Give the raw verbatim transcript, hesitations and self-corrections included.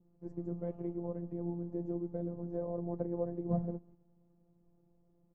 इसकी जो बैटरी की वारंटी है वो मिलती है। जो भी पहले हो जाए और मोटर की वारंटी की बात करें